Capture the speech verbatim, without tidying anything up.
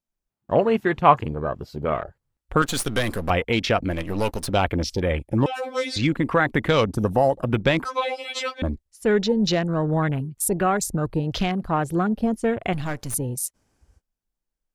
Only if you're talking about the cigar. Purchase The Banker by H. Upmann at your local tobacconist today, and you can crack the code to the vault of The Banker. Surgeon General warning: cigar smoking can cause lung cancer and heart disease.